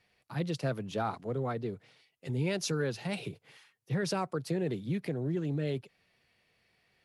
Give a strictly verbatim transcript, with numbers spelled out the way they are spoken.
I just have a job. What do I do? And the answer is, hey, there's opportunity. You can really make